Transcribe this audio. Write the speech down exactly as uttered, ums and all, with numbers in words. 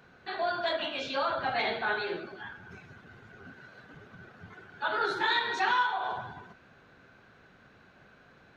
बोलकर भी किसी और का महल तामीर होगा। कब्रिस्तान जाओ,